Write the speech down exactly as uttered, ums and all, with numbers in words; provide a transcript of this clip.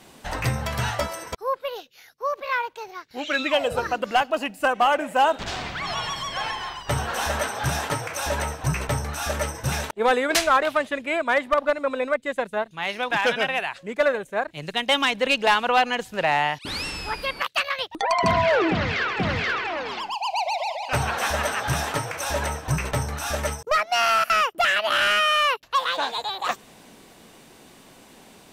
ఊపిరి ఊపిరి ఆడట్లేదురా. ఊపిరి ఎందుకండి సార్? పెద్ద బ్లాక్ బస్ హిట్ సార్, బాగుంది సార్. ఇవాళ ఈవినింగ్ ఆడియో ఫంక్షన్ కి మహేష్ బాబు గారిని మిమ్మల్ని ఇన్వైట్ చేశారు సార్. మహేష్ బాబు అన్నారు కదా, మీకెలా తెలుసు సార్? ఎందుకంటే మా ఇద్దరికి గ్లామర్ వార్ నడుస్తుందిరా.